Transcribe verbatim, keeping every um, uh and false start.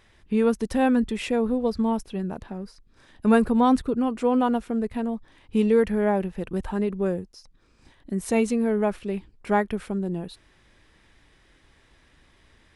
He was determined to show who was master in that house, and when commands could not draw Nanna from the kennel, he lured her out of it with honeyed words, and seizing her roughly, dragged her from the nurse.